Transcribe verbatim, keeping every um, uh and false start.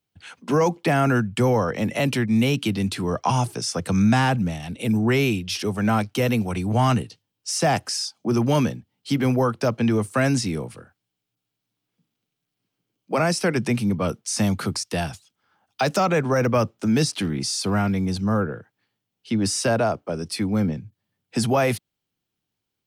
broke down her door and entered naked into her office like a madman, enraged over not getting what he wanted, sex with a woman he'd been worked up into a frenzy over. When I started thinking about Sam Cooke's death, I thought I'd write about the mysteries surrounding his murder. He was set up by the two women. His wife